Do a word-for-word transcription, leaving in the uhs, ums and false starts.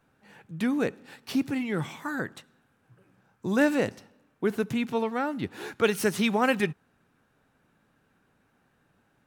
Do it. Keep it in your heart. Live it with the people around you. But it says he wanted to